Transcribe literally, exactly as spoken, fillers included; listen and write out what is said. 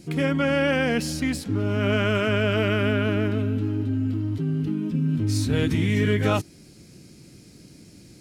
que me sisme se dirga